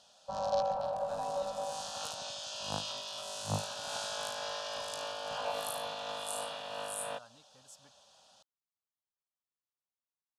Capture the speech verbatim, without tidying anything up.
ಕೆಡಿಸ್ಬಿಟ್ಟು